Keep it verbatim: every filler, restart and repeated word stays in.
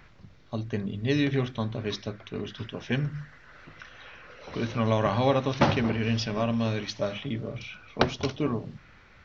haldinn í Niðju fjórtánda fyrsta tvö þúsund tuttugu og fimm. Guðfinna Lára Hávarðardóttir kemur hér inn sem varamaður í stað Hlífar Rolfsdóttur og